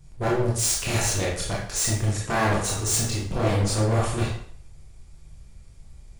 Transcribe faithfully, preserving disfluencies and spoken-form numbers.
One would scarcely expect to see these violets of the sentient plains so roughly.